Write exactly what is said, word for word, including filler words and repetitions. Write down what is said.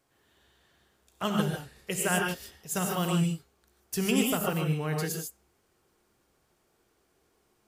I don't know. It's not. It's not funny. To me, it's not funny anymore. It's just.